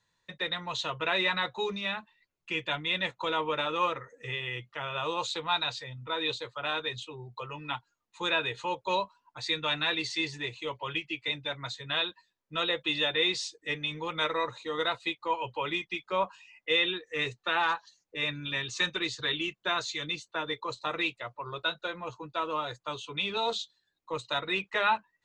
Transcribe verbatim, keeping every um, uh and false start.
tenemos a Brian Acuña, que también es colaborador eh, cada dos semanas en Radio Sefarad en su columna Fuera de Foco, haciendo análisis de geopolítica internacional. No le pillaréis en ningún error geográfico o político. Él está en el Centro Israelita Sionista de Costa Rica. Por lo tanto, hemos juntado a Estados Unidos, Costa Rica